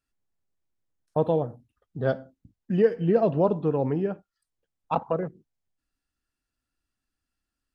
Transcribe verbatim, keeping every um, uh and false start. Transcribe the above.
اه طبعا. ده ليه ليه ادوار دراميه عبقريه.